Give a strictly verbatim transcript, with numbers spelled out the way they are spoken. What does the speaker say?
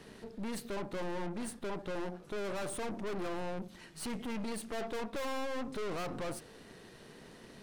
Bis tonton, bis tonton, t'auras son pognon. Si tu bises pas tonton, t'auras pas...